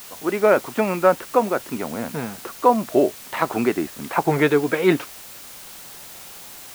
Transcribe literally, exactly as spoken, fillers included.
우리가 국정농단 특검 같은 경우에는 음. 특검보 다 공개돼 있습니다. 다 공개되고 매일